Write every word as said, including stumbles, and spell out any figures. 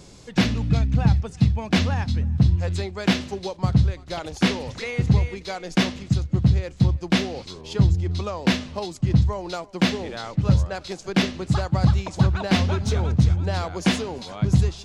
Original gun clappers keep on clapping. Heads ain't ready for what my clique got in store. What we got in store keeps us prepared for the war. Shows get blown, hoes get thrown out the room. Plus napkins for dick with Sarah D's from now to noon. Now assume position.